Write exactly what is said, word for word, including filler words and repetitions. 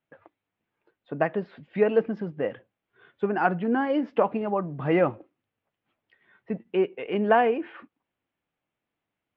So that is, fearlessness is there. So when Arjuna is talking about bhaya, see, in life,